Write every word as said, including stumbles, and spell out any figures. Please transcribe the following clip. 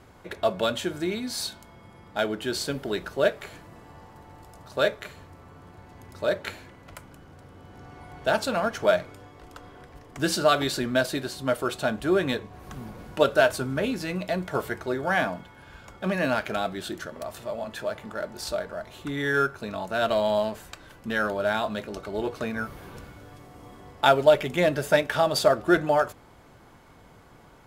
a bunch of these, I would just simply click, click, click. That's an archway. This is obviously messy. This is my first time doing it, but that's amazing and perfectly round. I mean, and I can obviously trim it off if I want to. I can grab this side right here, clean all that off, narrow it out, make it look a little cleaner. I would like again to thank Commissar Gridmark